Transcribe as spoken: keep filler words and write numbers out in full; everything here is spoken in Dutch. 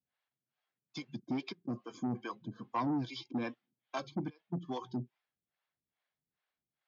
Dit betekent dat bijvoorbeeld de gevangenenrichtlijn uitgebreid moet worden.